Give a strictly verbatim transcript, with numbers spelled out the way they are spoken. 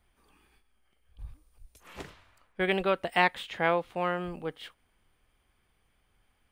We're going to go with the Axe travel form, which